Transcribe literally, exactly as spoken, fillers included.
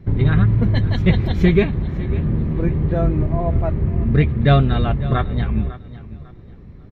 Ingat ha? Sige. Breakdown opat. Breakdown alat beratnya empat.